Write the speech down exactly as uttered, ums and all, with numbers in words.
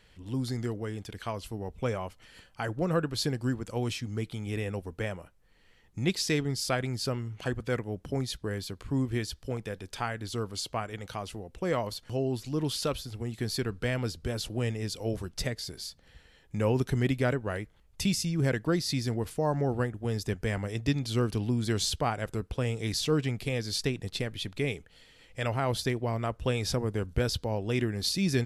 losing their way into the college football playoff, I one hundred percent agree with O S U making it in over Bama. Nick Saban citing some hypothetical point spreads to prove his point that the Tide deserve a spot in the college football playoffs holds little substance when you consider Bama's best win is over Texas. No, the committee got it right. T C U had a great season with far more ranked wins than Bama and didn't deserve to lose their spot after playing a surging Kansas State in a championship game. And Ohio State, while not playing some of their best ball later in the season,